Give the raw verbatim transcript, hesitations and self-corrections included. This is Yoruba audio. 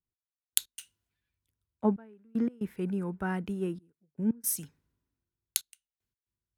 Ọba ìlú Ilé-Ifẹ̀ ni Ọba Adéyẹyè Ògúnwùsì.